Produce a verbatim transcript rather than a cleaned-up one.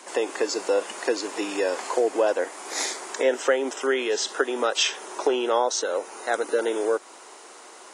I think because of the because of the uh, cold weather. And frame three is pretty much clean also. Haven't done any work